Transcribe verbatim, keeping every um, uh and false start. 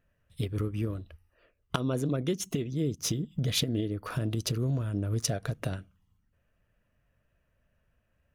ebiro byona. Amazima g'ekitebyo eki gashemereire kuhandikirwa omwana w'ekyakataano.